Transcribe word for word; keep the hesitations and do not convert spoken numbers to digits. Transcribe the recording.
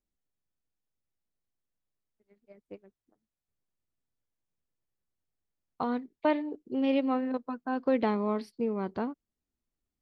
मुझे भी ऐसे लगता है। और पर मेरे मम्मी पापा का कोई डाइवोर्स नहीं हुआ था।